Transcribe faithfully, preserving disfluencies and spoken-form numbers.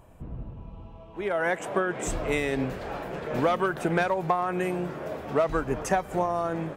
We are experts in rubber to metal bonding, rubber to Teflon,